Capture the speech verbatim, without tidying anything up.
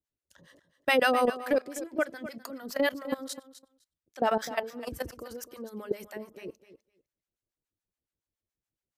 Pero creo que es importante conocernos, trabajar en esas cosas que nos molestan, que